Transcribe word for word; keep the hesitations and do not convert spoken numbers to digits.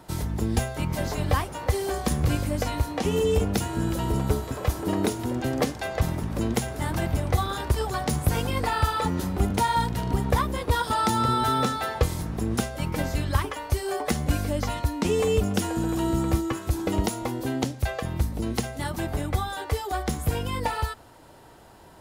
Because you like to, because you need to. Now if you want to, sing it out with love, with love in your heart. Because you like to, because you need to. Now if you want to, sing it out.